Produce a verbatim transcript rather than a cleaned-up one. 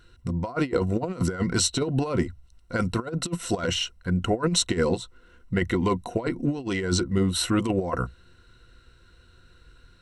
The body of one of them is still bloody, and threads of flesh and torn scales make it look quite woolly as it moves through the water.